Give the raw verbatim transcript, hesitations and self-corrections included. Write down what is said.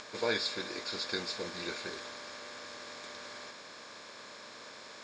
Beweis für die Existenz von Bielefeld.